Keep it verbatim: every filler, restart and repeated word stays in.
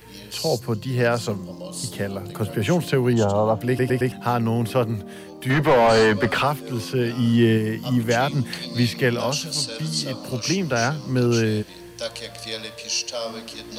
tror på de her, som de kalder konspirationsteorier, og i hvert fald ikke, ikke har nogen sådan dybere øh, bekræftelse i, øh, i verden. Vi skal også forbi et problem, der er med... Øh,